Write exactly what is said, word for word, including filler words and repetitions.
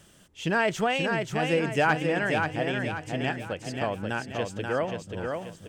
Shania Twain, Shania Twain has a documentary heading to Netflix called Not Just a Girl.